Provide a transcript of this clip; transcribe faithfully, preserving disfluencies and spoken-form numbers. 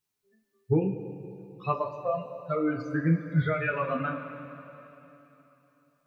Бұл Қазақстан тәуелсіздігін жариялағаннан